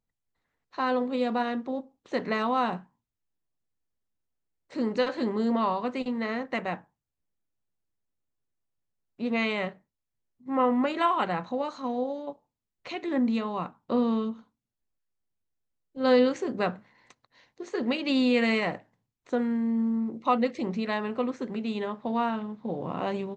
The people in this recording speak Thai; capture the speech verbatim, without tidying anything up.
พาโรงพยาบาลปุ๊บเสร็จแล้วอ่ะถึงจะถึงมือหมอก็จริงนะแต่แบบยังไงอ่ะมันไม่รอดอ่ะเพราะว่าเขาแค่เดือนเดียวอ่ะเออเลยรู้สึกแบบรู้สึกไม่ดีเลยอ่ะจนพอนึกถึงทีไรมันก็รู้สึกไม่ดีเนาะเพราะว่าโหอายุ